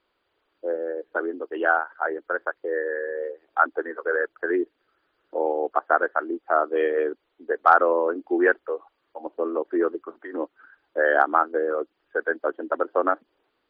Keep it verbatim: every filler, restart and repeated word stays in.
eh, sabiendo que ya hay empresas que han tenido que despedir o pasar esas listas de, de paro encubiertos, como son los fríos discontinuos, eh, a más de setenta, ochenta personas,